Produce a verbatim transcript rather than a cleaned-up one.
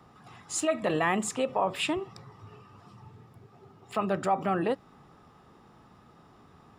Select the landscape option from the drop down list.